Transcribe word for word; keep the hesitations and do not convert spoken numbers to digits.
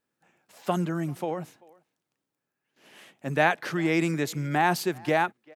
thundering forth. And that creating this massive gap